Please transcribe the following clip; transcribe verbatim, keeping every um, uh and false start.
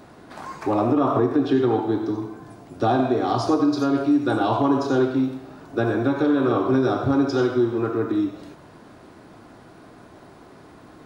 వాళ్ళందరూ ఆ ప్రయత్నం చేయడం ఒక ఎత్తు, దాన్ని ఆస్వాదించడానికి, దాన్ని ఆహ్వానించడానికి, దాన్ని ఎన్ని రకాలుగా అభినంద అభిమానించడానికి ఉన్నటువంటి